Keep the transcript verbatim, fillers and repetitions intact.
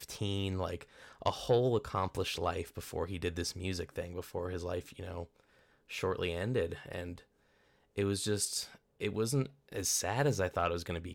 fifteen, like a whole accomplished life before he did this music thing, before his life, you know, shortly ended. And it was just, it wasn't as sad as I thought it was going to be,